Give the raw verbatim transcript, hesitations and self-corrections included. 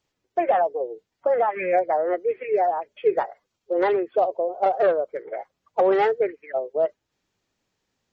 ပိတ်တာတော့ဘူးဖွင့်လာနေတဲ့ဒါနဲ့ပစ္စည်းရတာထိကြတယ်ဝန်ထမ်းတွေရှော့အကုန်အဲ့လိုဖြစ်နေတယ်အဝန်ထမ်းစိတ်ရှိတော့ဘယ်